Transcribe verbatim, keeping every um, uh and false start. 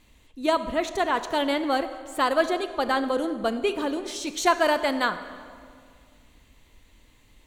या भ्रष्ट राजकारण्यांवर सार्वजनिक पदांवरून बंदी घालून शिक्षा करा त्यांना.